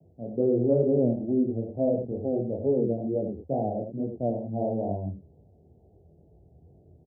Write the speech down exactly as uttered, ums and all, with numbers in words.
a day later, and we have had to hold the herd on the other side, no telling how long.